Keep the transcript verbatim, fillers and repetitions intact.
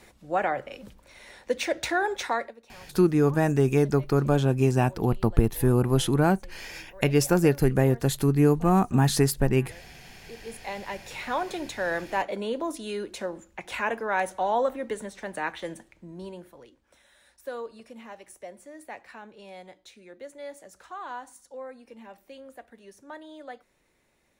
What are they? The term chart of account... Stúdió vendégét, dr. Bazsa Gézát, ortopéd főorvos urat. Egyrészt azért, hogy bejött a stúdióba, másrészt pedig... an accounting term that enables you to categorize all of your business transactions meaningfully. So you can have expenses that come in to your business as costs, or you can have things that produce money like